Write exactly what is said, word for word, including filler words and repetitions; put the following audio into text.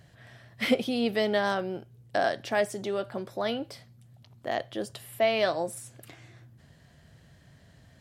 He even um, uh, tries to do a complaint that just fails.